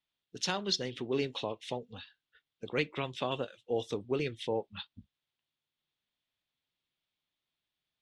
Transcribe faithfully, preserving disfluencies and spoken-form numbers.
The town was named for William Clark Falkner, the great-grandfather of author William Faulkner.